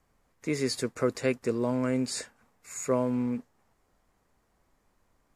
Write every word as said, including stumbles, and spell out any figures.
This is to protect the lines from